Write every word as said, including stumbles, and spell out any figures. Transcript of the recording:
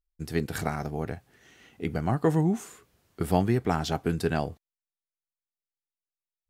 twintig graden worden. Ik ben Marco Verhoef van Weerplaza punt n l.